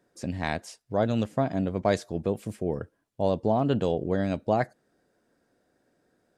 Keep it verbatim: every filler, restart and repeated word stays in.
and hats ride on the front end of a bicycle built for four, while a blonde adult wearing a black